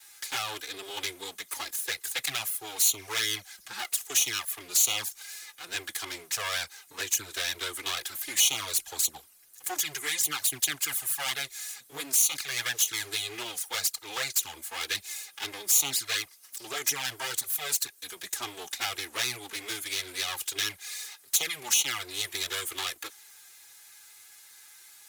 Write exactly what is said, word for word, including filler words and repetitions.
cloud in the morning will be quite thick, thick enough for some rain, perhaps pushing out from the south, and then becoming drier later in the day and overnight. A few showers possible. fourteen degrees maximum temperature for Friday, winds settling eventually in the northwest later on Friday, and on Saturday, although dry and bright at first, it'll become more cloudy. Rain will be moving in in the afternoon, turning more shower in the evening and overnight, but